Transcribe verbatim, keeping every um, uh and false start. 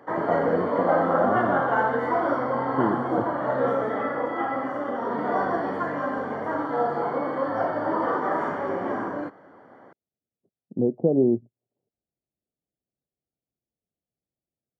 De hecho, el